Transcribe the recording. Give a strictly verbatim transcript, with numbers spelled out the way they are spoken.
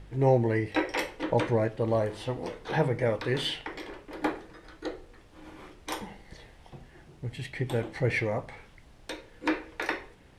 normally operate the lathe. So we'll have a go at this. We'll just keep that pressure up.